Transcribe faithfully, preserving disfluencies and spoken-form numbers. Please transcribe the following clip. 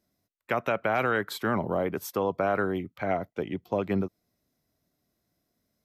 got that battery external, right? It's still a battery pack that you plug into.